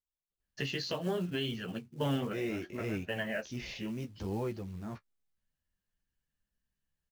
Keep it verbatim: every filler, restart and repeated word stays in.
Assisti só uma vez, é muito bom, velho. Ei, Acho que vale a ei, pena que reassistir. filme doido, não.